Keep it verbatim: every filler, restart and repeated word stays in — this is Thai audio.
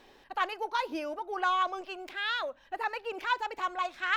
ตอนนี้กูก็หิวเพราะกูรอมึงกินข้าวแล้วถ้าไม่กินข้าวจะไปทำอะไรคะ